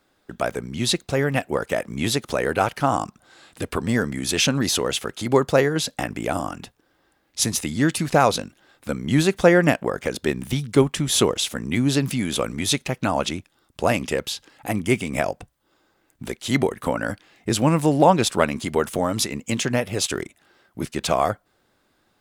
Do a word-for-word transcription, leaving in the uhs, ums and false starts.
by the Music Player Network at music player dot com, the premier musician resource for keyboard players and beyond. Since the year two thousand, the Music Player Network has been the go-to source for news and views on music technology, playing tips, and gigging help. The Keyboard Corner is one of the longest-running keyboard forums in internet history, with guitar,